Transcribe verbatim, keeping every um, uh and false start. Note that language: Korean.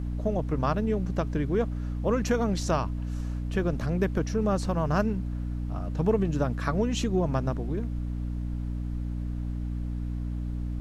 콩 어플 많은 이용 부탁드리고요. 오늘 최강시사, 최근 당대표 출마 선언한 더불어민주당 강훈식 의원 만나보고요.